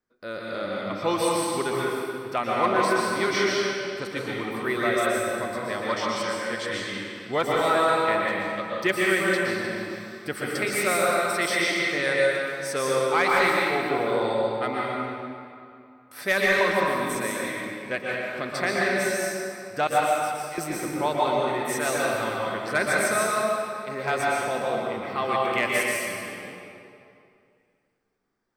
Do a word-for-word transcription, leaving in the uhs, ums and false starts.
uh, a host would have done wonders for viewership, because people would have realized that the content they are watching is actually worthwhile and different, and different tastes are satiated there. So I think overall, I'm fairly confident in saying that Contenders does, isn't the problem in itself how it presents itself, it has a problem in how it gets